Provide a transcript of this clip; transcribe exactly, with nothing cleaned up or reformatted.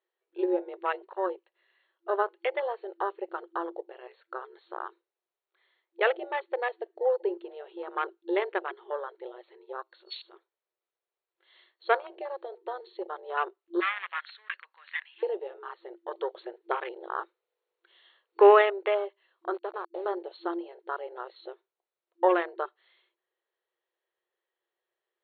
lyhyemmin vain Khoit, ovat eteläisen Afrikan alkuperäiskansaa. Jälkimmäistä näistä kuultiinkin jo hieman lentävän hollantilaisen jaksossa. Sanien kerrotaan tanssivan ja laulavan suurikokoisen hirviömäisen otuksen tarinaa. K M D on tämä olento sanien tarinoissa. Olento,